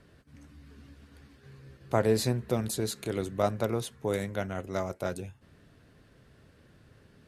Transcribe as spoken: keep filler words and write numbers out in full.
Parece entonces que los vándalos pueden ganar la batalla.